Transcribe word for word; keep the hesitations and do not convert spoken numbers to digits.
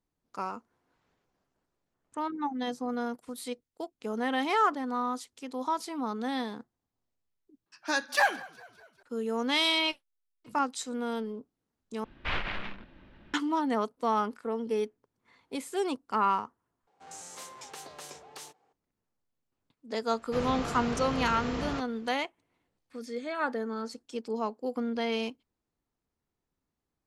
그런 면에서는 굳이 꼭 연애를 해야 되나 싶기도 하지만은 하츄! 그 연애가 주는 연 낭만의 어떠한 그런 게 있, 있으니까 내가 그런 감정이 안 드는데 굳이 해야 되나 싶기도 하고 근데